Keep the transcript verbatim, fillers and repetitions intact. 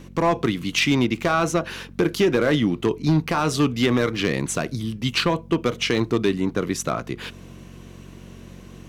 propri vicini di casa per chiedere aiuto in caso di emergenza, il diciotto per cento degli intervistati.